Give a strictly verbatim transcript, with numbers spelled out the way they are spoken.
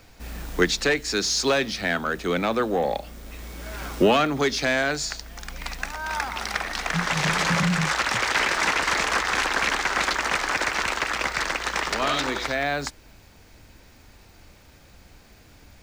which takes a sledgehammer to another wall, one which has one which has